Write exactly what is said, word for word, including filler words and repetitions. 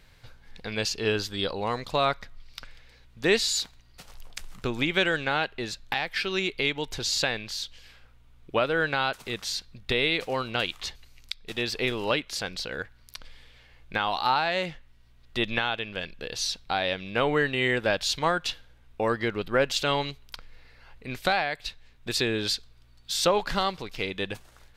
and this is the alarm clock. This, believe it or not, is actually able to sense whether or not it's day or night. It is a light sensor. Now, I did not invent this. I am nowhere near that smart or good with redstone. In fact, this is so complicated